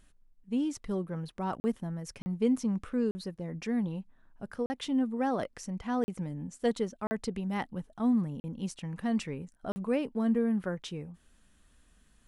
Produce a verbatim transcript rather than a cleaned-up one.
These pilgrims brought with them as convincing proofs of their journey a collection of relics and talismans such as are to be met with only in Eastern countries, of great wonder and virtue.